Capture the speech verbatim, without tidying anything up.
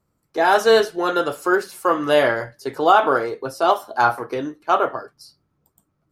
Gaza is one of the first from there to collaborate with South African counterparts.